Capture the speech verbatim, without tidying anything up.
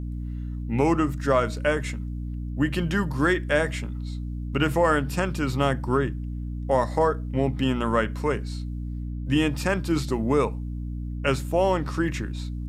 Motive drives action. We can do great actions, but if our intent is not great, our heart won't be in the right place. The intent is the will. As fallen creatures,